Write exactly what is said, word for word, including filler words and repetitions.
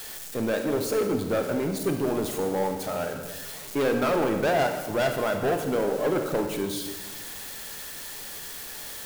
And that, you know, Saban's done, I mean, he's been doing this for a long time. And not only that, Raf and I both know other coaches